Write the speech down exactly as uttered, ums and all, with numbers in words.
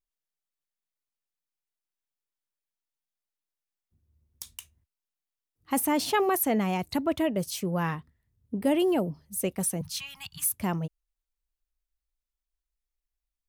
Hasashen masana ya tabbatar da cewa garin yau zai kasance na iska mai